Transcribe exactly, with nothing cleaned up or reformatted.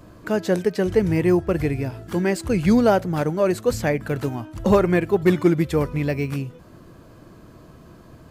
का चलते चलते मेरे ऊपर गिर गया तो मैं इसको यूं लात मारूंगा और इसको साइड कर दूंगा और मेरे को बिल्कुल भी चोट नहीं लगेगी।